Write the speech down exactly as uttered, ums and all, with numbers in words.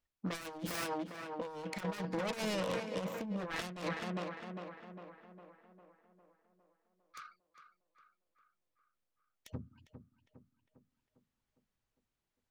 Mas é, cada dor é, é singular, né?